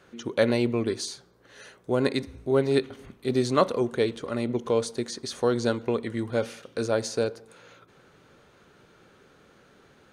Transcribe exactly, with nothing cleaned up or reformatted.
to enable this. When it when it, it is not okay to enable caustics is, for example, if you have, as I said,